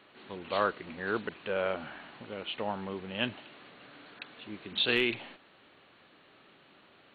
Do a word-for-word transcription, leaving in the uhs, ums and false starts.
A little dark in here, but uh, we've got a storm moving in. So you can see